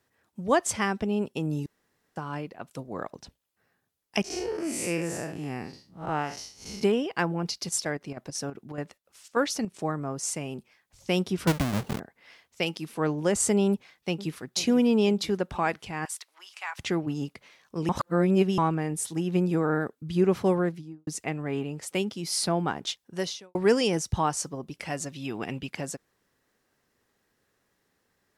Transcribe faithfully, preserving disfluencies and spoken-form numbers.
What's happening in your side of the world? I Today, I wanted to start the episode with first and foremost saying thank you for being here. Thank you for listening. Thank you for tuning into the podcast week after week, leaving your comments, leaving your beautiful reviews and ratings. Thank you so much. The show really is possible because of you and because of